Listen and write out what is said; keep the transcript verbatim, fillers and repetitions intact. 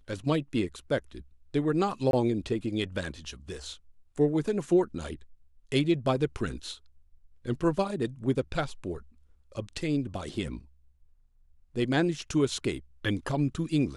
As might be expected, they were not long in taking advantage of this, for within a fortnight, aided by the prince, and provided with a passport obtained by him, they managed to escape and come to England.